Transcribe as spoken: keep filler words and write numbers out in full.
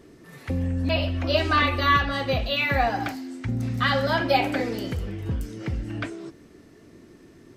In my godmother era. I love that for me.